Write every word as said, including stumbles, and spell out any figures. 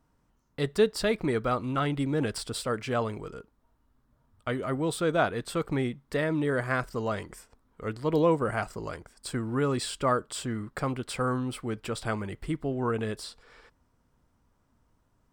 It did take me about ninety minutes to start gelling with it. I, I will say that. It took me damn near half the length, or a little over half the length, to really start to come to terms with just how many people were in it.